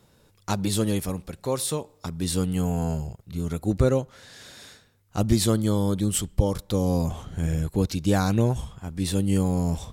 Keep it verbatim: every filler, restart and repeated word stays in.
ha bisogno di fare un percorso, ha bisogno di un recupero, ha bisogno di un supporto eh, quotidiano, ha bisogno